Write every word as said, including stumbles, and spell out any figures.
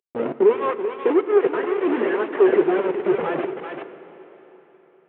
Well, it wouldn't, I don't even ask her because I don't